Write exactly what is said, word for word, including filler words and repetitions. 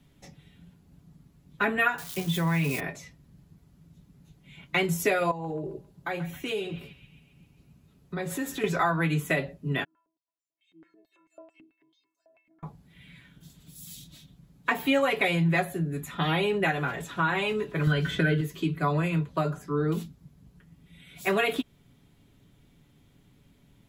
I'm not enjoying it. And so I think my sister's already said no. I feel like I invested the time, that amount of time, that I'm like, should I just keep going and plug through? And when I keep